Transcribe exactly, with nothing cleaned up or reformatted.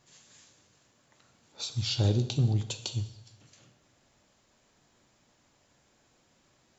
смешарики мультики